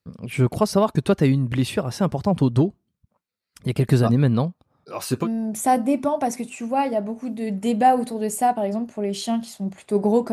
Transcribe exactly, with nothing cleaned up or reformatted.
je crois savoir que toi, tu as eu une blessure assez importante au dos, il y a quelques ah. années maintenant. Alors, c'est pas... Ça dépend parce que tu vois, il y a beaucoup de débats autour de ça. Par exemple, pour les chiens qui sont plutôt gros